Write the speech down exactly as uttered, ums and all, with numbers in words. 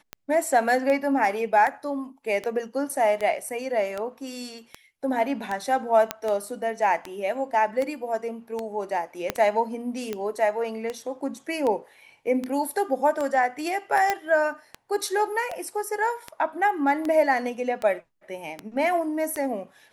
मैं समझ गई तुम्हारी बात। तुम कह तो बिल्कुल सही रहे सही रहे हो कि तुम्हारी भाषा बहुत अ, सुधर जाती है, वोकैबलरी बहुत इम्प्रूव हो जाती है, चाहे वो हिंदी हो चाहे वो इंग्लिश हो, कुछ भी हो। इम्प्रूव तो बहुत हो जाती है, पर अ, कुछ लोग ना इसको सिर्फ अपना मन बहलाने के लिए पढ़ते हैं। मैं उनमें से हूँ।